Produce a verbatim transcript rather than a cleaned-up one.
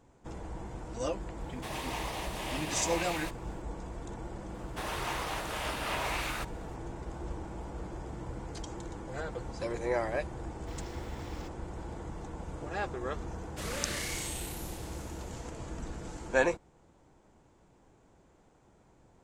Hello? Can, can, you need to slow down when you're... What happened? Is everything alright? What happened, bro? Benny?